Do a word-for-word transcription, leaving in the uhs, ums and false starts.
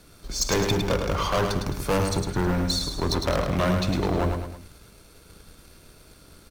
stated that the height of the first appearance was about ninety or one